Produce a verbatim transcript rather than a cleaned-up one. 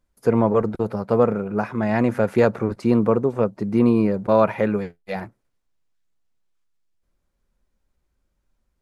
البسطرمة برضو تعتبر لحمة يعني، ففيها بروتين برضو، فبتديني باور حلو يعني.